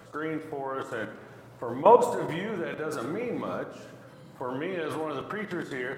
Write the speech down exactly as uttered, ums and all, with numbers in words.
screen for us. And for most of you, that doesn't mean much. For me, as one of the preachers here,